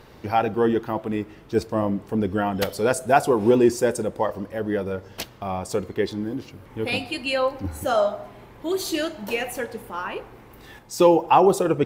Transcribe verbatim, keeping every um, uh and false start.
how to grow your company just from, from the ground up. So that's that's what really sets it apart from every other uh, certification in the industry. You okay? Thank you, Gil. So who should get certified? So our certification